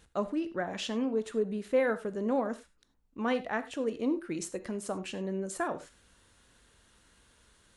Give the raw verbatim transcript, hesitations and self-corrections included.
A wheat ration, which would be fair for the North, might actually increase the consumption in the South.